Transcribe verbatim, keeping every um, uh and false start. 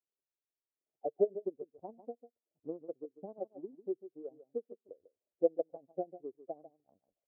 Attention to context means that we cannot reach it to anticipate from the consensus standpoint.